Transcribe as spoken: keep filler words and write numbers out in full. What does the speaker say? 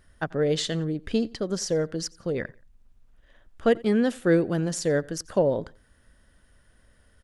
Operation: repeat till the syrup is clear. Put in the fruit when the syrup is cold.